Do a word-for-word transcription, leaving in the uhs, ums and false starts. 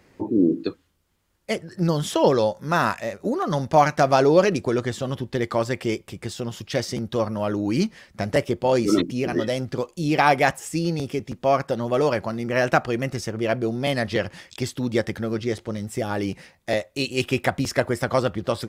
Finito. E non solo, ma eh, uno non porta valore di quello che sono tutte le cose che, che, che sono successe intorno a lui, tant'è che poi si tirano dentro i ragazzini che ti portano valore, quando in realtà probabilmente servirebbe un manager che studia tecnologie esponenziali eh, e, e che capisca questa cosa piuttosto